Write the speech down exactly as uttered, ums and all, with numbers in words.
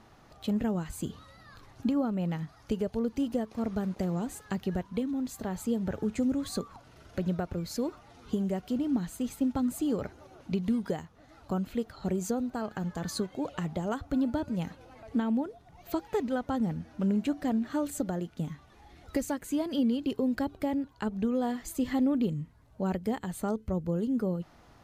Cendrawasih. Di Wamena, tiga puluh tiga korban tewas akibat demonstrasi yang berujung rusuh. Penyebab rusuh hingga kini masih simpang siur. Diduga konflik horizontal antar suku adalah penyebabnya. Namun, fakta di lapangan menunjukkan hal sebaliknya. Kesaksian ini diungkapkan Abdullah Sihanuddin, warga asal Probolinggo.